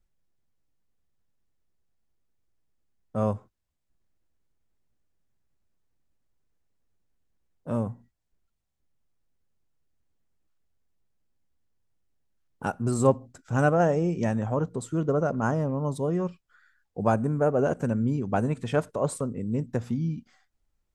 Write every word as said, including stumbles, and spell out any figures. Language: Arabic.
اه. اه. ع- بالظبط. فانا بقى ايه يعني حوار التصوير ده بدأ معايا من وانا صغير، وبعدين بقى بدأت انميه، وبعدين اكتشفت اصلا ان انت في